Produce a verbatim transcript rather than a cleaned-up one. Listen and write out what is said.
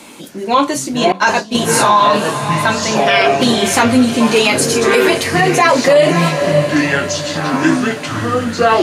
We want this to be an upbeat song, something happy, something you can dance to. If it turns out good, dance to. If it turns out